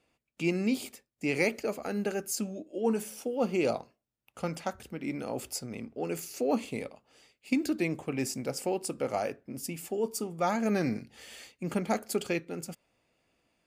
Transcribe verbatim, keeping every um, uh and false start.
Geh nicht direkt auf andere zu, ohne vorher Kontakt mit ihnen aufzunehmen, ohne vorher hinter den Kulissen das vorzubereiten, sie vorzuwarnen, in Kontakt zu treten und zu